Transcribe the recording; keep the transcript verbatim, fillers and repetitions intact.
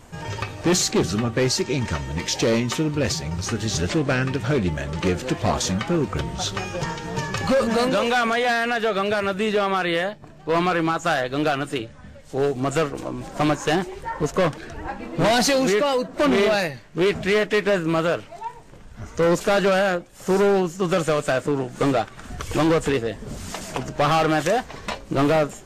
This gives them a basic income in exchange for the blessings that his little band of holy men give to passing pilgrims. Ganga मैया है ना, जो गंगा नदी जो हमारी है वो हमारी माता है, गंगा नदी वो मदर समझते हैं उसको, वहाँ से उसका उत्पन्न हुआ है, we treat it as mother. तो उसका जो है शुरू उधर से होता है, शुरू गंगा गंगोत्री से, पहाड़ में से गंगा